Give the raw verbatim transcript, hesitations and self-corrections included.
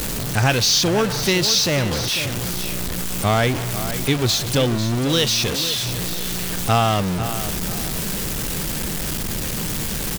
I had a swordfish sandwich. All right, it was delicious. Um,